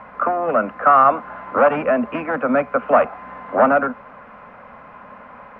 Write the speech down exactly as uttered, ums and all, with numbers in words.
cool and calm, ready and eager to make the flight. one hundred